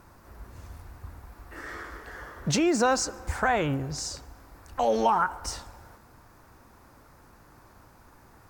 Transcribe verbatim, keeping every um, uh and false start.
Jesus prays a lot.